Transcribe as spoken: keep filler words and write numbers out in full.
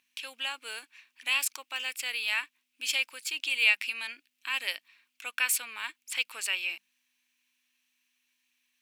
थेवब्लाबो राजगपालाचारीआ बिसायख'थि गेलेयाखैमोन आरो प्रकाशमआ सायख'जायो।